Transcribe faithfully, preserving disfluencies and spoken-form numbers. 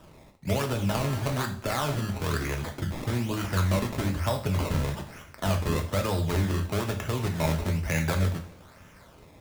More than nine hundred thousand Floridians could soon lose their Medicaid health insurance after a federal waiver for the COVID nineteen pandemic